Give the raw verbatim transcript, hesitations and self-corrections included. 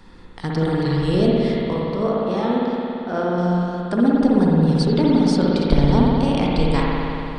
aturan lain untuk yang uh, teman-teman yang sudah masuk di dalam E R D K.